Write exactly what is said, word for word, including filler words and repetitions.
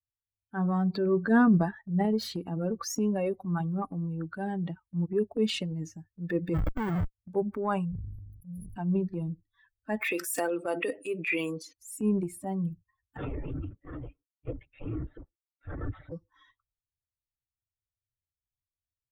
Abantu Rugamba narishi abarikusingayo kumanywa omu Uganda omu by'okweshemeza ni Bebe Cool, Bobi Wine, Chameleone, Patrick Salvador Idris, Cindy Sanyu,